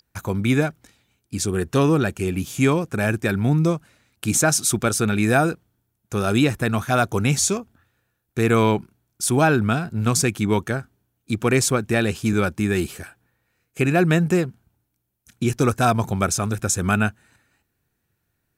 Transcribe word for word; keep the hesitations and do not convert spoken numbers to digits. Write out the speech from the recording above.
con vida y sobre todo la que eligió traerte al mundo. Quizás su personalidad todavía está enojada con eso, pero su alma no se equivoca y por eso te ha elegido a ti de hija. Generalmente, y esto lo estábamos conversando esta semana,